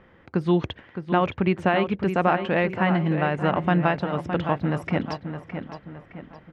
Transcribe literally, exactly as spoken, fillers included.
gesucht. Laut Polizei gibt es aber aktuell keine Hinweise auf ein weiteres betroffenes Kind.